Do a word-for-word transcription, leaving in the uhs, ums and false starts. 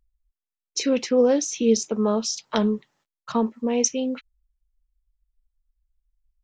To Aeschylus he is the most uncompromising